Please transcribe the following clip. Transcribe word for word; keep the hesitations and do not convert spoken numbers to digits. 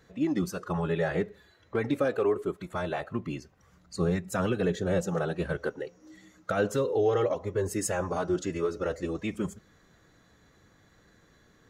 तीन दिवसात कमवलेले आहेत twenty five crore fifty five lakh rupees. सो हे चांगलं कलेक्शन आहे असं म्हणायला काही हरकत नाही. कालचं ओव्हरऑल ऑक्युपन्सी सॅम बहादूरची दिवसभरातली होती